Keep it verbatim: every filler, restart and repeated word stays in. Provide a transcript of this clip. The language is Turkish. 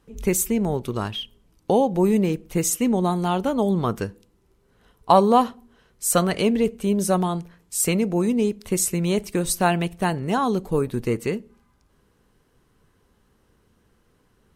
teslim oldular. O boyun eğip teslim olanlardan olmadı. Allah, sana emrettiğim zaman seni boyun eğip teslimiyet göstermekten ne alıkoydu dedi.